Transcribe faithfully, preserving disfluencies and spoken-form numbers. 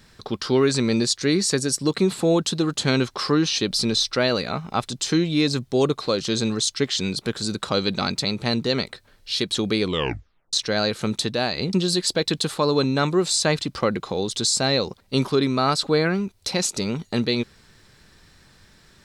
The local tourism industry says it's looking forward to the return of cruise ships in Australia after two years of border closures and restrictions because of the covid nineteen pandemic. Ships will be allowed Australia from today, and is expected to follow a number of safety protocols to sail, including mask wearing, testing, and being